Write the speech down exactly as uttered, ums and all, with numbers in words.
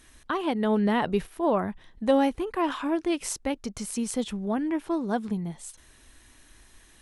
I had known that before, though I think I hardly expected to see such wonderful loveliness.